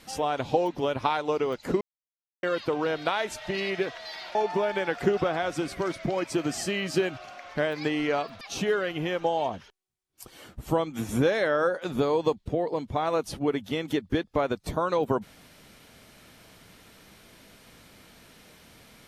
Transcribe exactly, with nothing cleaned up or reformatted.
Line Hoagland, high-low to Akuba here at the rim. Nice feed. Hoagland, and Akuba has his first points of the season, and the uh, cheering him on. From there, though, the Portland Pilots would again get bit by the turnover.